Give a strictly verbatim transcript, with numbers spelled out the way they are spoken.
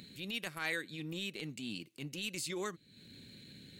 If you need to hire, you need Indeed. Indeed is your